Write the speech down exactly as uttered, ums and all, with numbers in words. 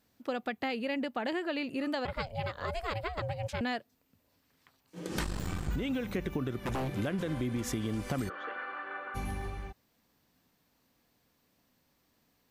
புறப்பட்ட இரண்டு படகுகளில் இருந்தவர்கள் என அதிகாரிகள் நம்புகின்றனர். நீங்கள் கேட்டுக்கொண்டிருப்பது லண்டன் பிபிசியின் தமிழ்.